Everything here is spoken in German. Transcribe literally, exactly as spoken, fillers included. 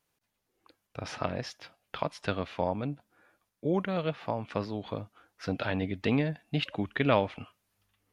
Das heißt, trotz der Reformen oder Reformversuche sind einige Dinge nicht gut gelaufen.